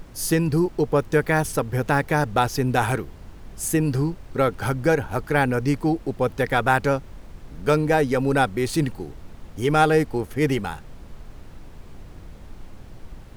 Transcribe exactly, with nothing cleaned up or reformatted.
सिन्धु उपत्यका सभ्यताका बासिन्दाहरू सिन्धु र घग्गर हक्रा नदीको उपत्यकाबाट गङ्गा यमुना बेसिनको हिमालयको फेदीमा